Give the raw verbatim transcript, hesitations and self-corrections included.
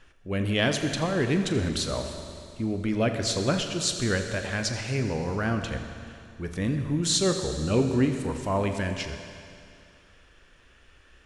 When he has retired into himself, he will be like a celestial spirit that has a halo around him, within whose circle no grief or folly venture.